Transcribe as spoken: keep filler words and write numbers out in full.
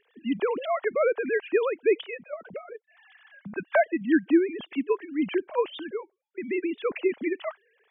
If you don't talk about it, then they feel like they can't talk about it. The fact that you're doing this, people can read your posts and go, maybe it's okay for me to talk.